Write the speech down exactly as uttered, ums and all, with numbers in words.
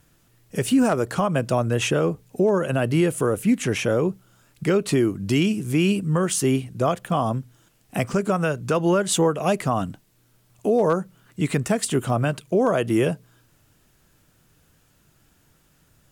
If you have a comment on this show or an idea for a future show, go to d v mercy dot com and click on the double-edged sword icon. Or you can text your comment or idea